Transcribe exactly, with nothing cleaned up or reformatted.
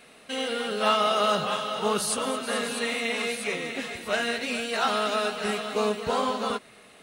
अल्लाह वो सुन लेंगे फरियाद को।